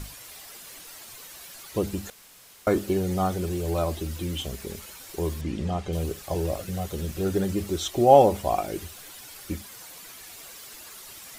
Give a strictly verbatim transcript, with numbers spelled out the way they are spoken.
but because they're not going to be allowed to do something, or be not going to allow, not going to, they're going to get disqualified